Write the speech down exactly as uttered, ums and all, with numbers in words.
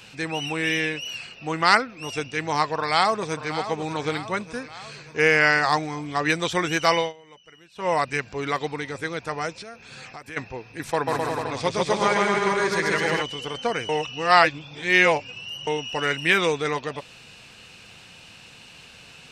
sentimos muy muy mal, nos sentimos acorralados, nos sentimos como unos delincuentes, eh, aun habiendo solicitado los, los permisos a tiempo y la comunicación estaba hecha a tiempo y formal. Nosotros somos agricultores y seguiremos con nuestros tractores. Ay, tío, por el miedo de lo que